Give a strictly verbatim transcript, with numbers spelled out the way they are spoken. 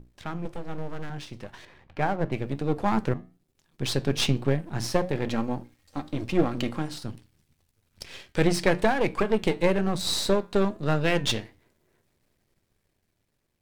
tramite la nuova nascita. Galati capitolo quattro, versetto cinque a sette, leggiamo in più anche questo. Per riscattare quelli che erano sotto la legge,